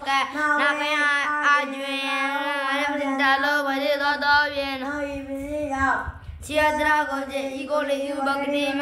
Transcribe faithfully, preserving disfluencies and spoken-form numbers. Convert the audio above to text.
那边阿军달러 버리도 더윈 시아드라고 제 이거를 유박님